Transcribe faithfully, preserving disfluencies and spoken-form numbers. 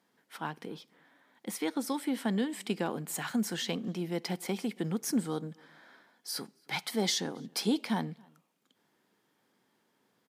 fragte ich. »Es wäre so viel vernünftiger, uns Sachen zu schenken, die wir tatsächlich benutzen würden. So Bettwäsche und Teekannen.«